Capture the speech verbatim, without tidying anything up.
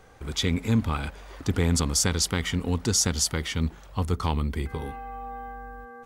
The Qing Empire depends on the satisfaction or dissatisfaction of the common people.